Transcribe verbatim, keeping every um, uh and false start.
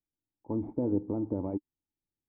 Consta de planta baixa.